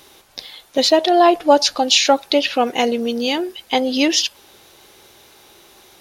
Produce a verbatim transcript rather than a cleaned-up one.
The satellite was constructed from aluminium and used